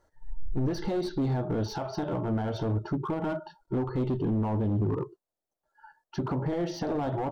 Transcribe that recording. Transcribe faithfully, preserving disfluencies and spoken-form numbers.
In this case, we have a subset of a Maris over two product located in Northern Europe. To compare satellite